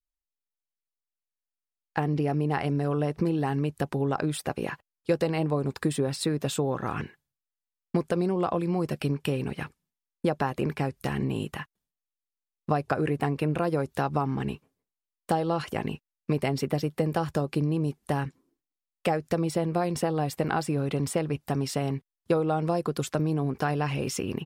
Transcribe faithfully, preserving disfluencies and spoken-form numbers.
Andy ja minä emme olleet millään mittapuulla ystäviä, joten en voinut kysyä syytä suoraan. Mutta minulla oli muitakin keinoja, ja päätin käyttää niitä. Vaikka yritänkin rajoittaa vammani, tai lahjani, miten sitä sitten tahtookin nimittää, käyttämisen vain sellaisten asioiden selvittämiseen, joilla on vaikutusta minuun tai läheisiini,